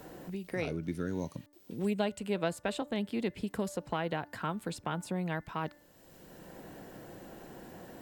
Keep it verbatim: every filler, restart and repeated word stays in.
It'd be great. I would be very welcome. We'd like to give a special thank you to Pico Supply dot com for sponsoring our podcast.